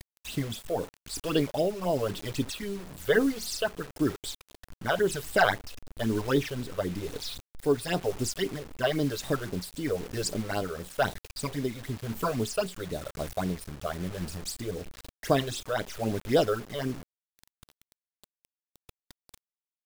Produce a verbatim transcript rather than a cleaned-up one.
Hume's fork, splitting all knowledge into two very separate groups, matters of fact and relations of ideas. For example, the statement, diamond is harder than steel, is a matter of fact, something that you can confirm with sensory data by finding some diamond and some steel, trying to scratch one with the other, and